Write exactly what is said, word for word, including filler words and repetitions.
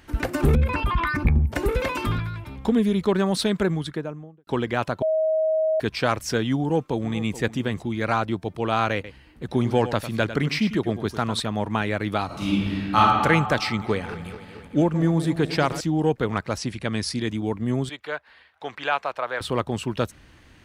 Come vi ricordiamo sempre, Musiche dal Mondo collegata con Charts Europe, un'iniziativa in cui Radio Popolare è coinvolta fin dal principio. Con quest'anno siamo ormai arrivati a trentacinque anni. World Music Charts Europe è una classifica mensile di world music compilata attraverso la consultazione